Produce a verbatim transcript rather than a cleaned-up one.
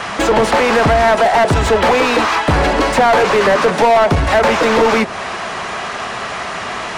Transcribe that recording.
Someone speed never have an absence of weed. Tired of being at the bar, everything Louis.